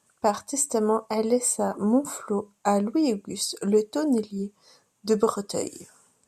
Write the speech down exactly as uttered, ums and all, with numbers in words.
Par testament elle laissa Montflot à Louis-Auguste Le Tonnelier de Breteuil.